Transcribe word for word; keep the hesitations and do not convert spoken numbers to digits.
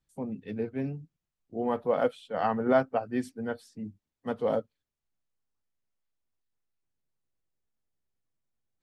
ايفون إحداشر وما توقفش، اعمل لها تحديث بنفسي ما توقفش.